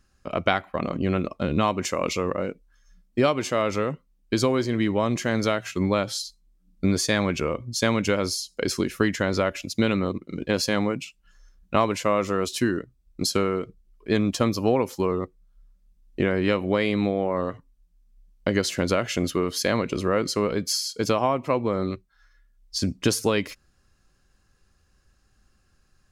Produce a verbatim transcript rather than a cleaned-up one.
a back runner, you know, an arbitrager, right? The arbitrager is always going to be one transaction less than the sandwicher. The sandwicher has basically three transactions minimum in a sandwich. An arbitrager has two. And so in terms of order flow, you know, you have way more, I guess, transactions with sandwiches, right? So it's it's a hard problem. So just like